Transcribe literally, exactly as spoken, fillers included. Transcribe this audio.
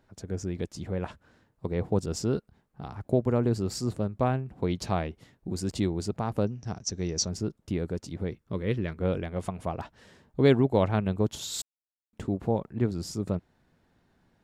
这个是一个机会啦 ，OK， 或者是啊过不到六十四分半回踩五十七、五十八分啊，这个也算是第二个机会 ，OK， 两个两个方法啦 ，OK， 如果它能够突破六十四分。